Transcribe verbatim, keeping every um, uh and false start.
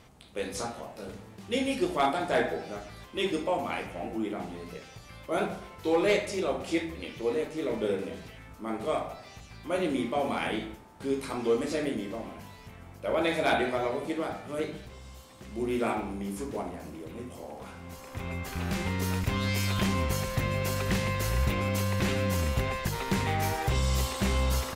เป็นซัพพอร์เตอร์นี่นี่คือความตั้งใจผมครับนี่คือเป้าหมายของบุรีรัมย์ยูไนเต็ดเพราะฉะนั้นตัวเลขที่เราคิดเนี่ยตัวเลขที่เราเดินเนี่ยมันก็ไม่ได้มีเป้าหมายคือทำโดยไม่ใช่ไม่มีเป้าหมายแต่ว่าในขณะเดียวกันเราก็คิดว่าเฮ้ยบุรีรัมย์มีฟุตบอลอย่างเดียวไม่พอ